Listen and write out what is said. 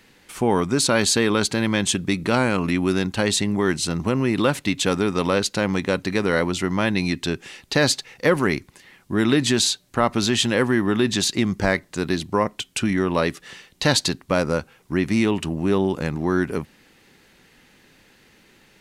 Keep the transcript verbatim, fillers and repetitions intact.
For this I say, lest any man should beguile you with enticing words. And when we left each other the last time we got together, I was reminding you to test every religious proposition, every religious impact that is brought to your life. Test it by the revealed will and word of